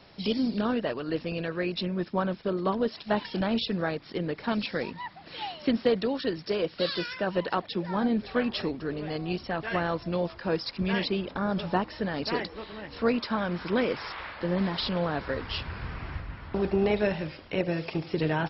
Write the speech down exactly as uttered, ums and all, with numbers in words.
didn't know they were living in a region with one of the lowest vaccination rates in the country. Since their daughter's death, they've discovered up to one in three children in their New South Wales North Coast community aren't vaccinated, three times less than the national average. I would never have ever considered us